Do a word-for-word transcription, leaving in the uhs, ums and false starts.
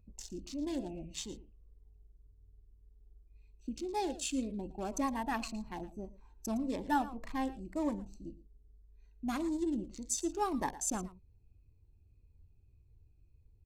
体制内的人士。体制内去美国、加拿大生孩子，总也绕不开一个问题：难以理直气壮地向